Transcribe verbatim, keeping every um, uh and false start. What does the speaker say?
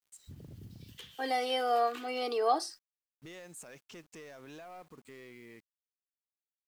Hola Diego, muy bien, ¿y vos? Bien, ¿sabés qué te hablaba? Porque